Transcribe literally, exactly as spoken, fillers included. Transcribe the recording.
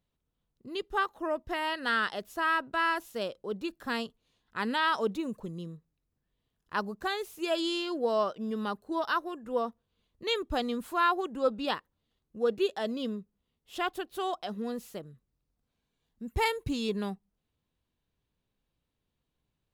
Nnipa koro pɛ na ɛtaa ba sɛ ɔdi kan anaa ɔdi nkonim. Agokansie yi wɔ nnwumakuo ahodoɔ ne mpanimfoɔ ahodoɔ bi a wɔdi anim hwɛ toto ɛho nsɛm. Mpɛn pii no,